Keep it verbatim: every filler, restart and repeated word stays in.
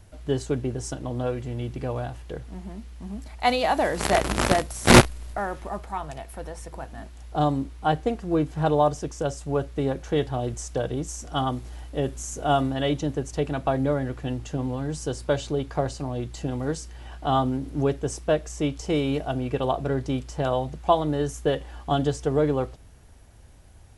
this would be the sentinel node you need to go after. Mm-hmm, mm-hmm. Any others that that's are, are prominent for this equipment? Um, I think we've had a lot of success with the octreotide studies. Um, it's um, an agent that's taken up by neuroendocrine tumors, especially carcinoid tumors. Um, with the SPECT C T, um, you get a lot better detail. The problem is that on just a regular